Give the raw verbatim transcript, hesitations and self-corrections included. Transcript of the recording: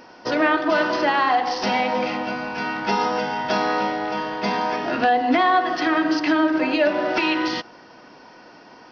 Around what's at stake, but now the time's come for your feet.